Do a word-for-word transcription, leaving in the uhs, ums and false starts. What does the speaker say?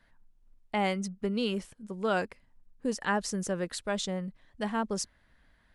and beneath the look, whose absence of expression the hapless